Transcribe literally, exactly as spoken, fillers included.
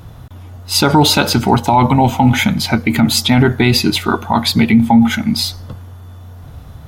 Several sets of orthogonal functions have become standard bases for approximating functions.